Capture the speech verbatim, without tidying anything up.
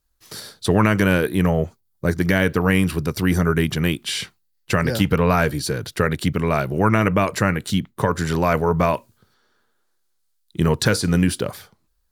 So we're not going to, you know, like the guy at the range with the three hundred H and H, trying to yeah. keep it alive, he said, trying to keep it alive. We're not about trying to keep cartridge alive. We're about, you know, testing the new stuff.